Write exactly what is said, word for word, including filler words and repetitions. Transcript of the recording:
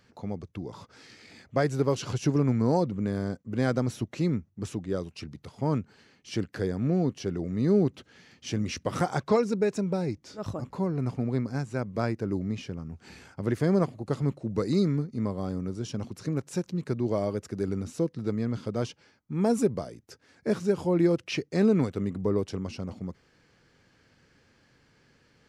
המקום הבטוח. בית זה דבר שחשוב לנו מאוד, בני, בני האדם עסוקים בסוגיה הזאת של ביטחון, של קיימות, של לאומיות, של משפחה, הכל זה בעצם בית. נכון. הכל אנחנו אומרים, אה, זה הבית הלאומי שלנו. אבל לפעמים אנחנו כל כך מקובעים עם הרעיון הזה, שאנחנו צריכים לצאת מכדור הארץ כדי לנסות לדמיין מחדש מה זה בית. איך זה יכול להיות כשאין לנו את המגבלות של מה שאנחנו מכירים.